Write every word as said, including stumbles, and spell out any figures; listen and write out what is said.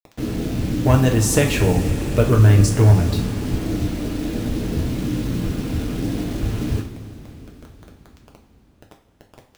One that is sexual but remains dormant.